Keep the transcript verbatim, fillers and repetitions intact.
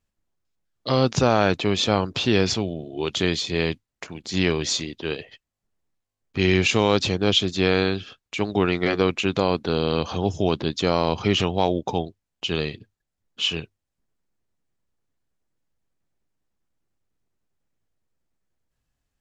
呃，在就像 P S 五这些主机游戏，对，比如说前段时间中国人应该都知道的很火的叫《黑神话：悟空》之类的，是。